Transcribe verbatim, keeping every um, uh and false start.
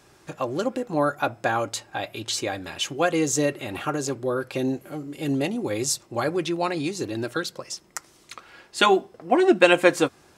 A little bit more about uh, H C I Mesh. What is it and how does it work? And um, in many ways, why would you want to use it in the first place? So one of the benefits of